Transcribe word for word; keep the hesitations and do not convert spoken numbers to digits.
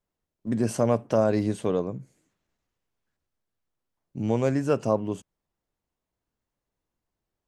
Bir de sanat tarihi soralım. Mona Lisa tablosu